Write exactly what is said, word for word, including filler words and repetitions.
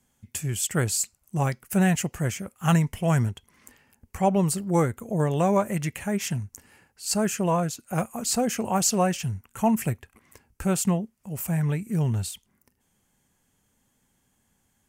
to stress, like financial pressure, unemployment, problems at work or a lower education, socialize, uh, social isolation, conflict, personal or family illness.